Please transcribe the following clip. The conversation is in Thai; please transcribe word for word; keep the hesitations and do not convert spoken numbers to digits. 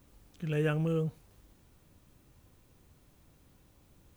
กินอะไรยังมึง